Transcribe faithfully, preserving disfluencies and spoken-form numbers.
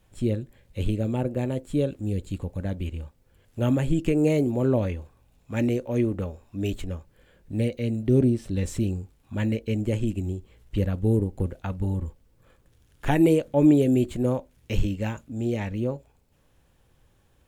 achiel e higa mar gana achiel mia ochiko kod abiriyo. Ng'ama hike ng'eny moloyo mane oyudo michno ne en Doris Lessing mane en jahigni piero aboro kod aboro. Kane omiye michno e higa mia ariyo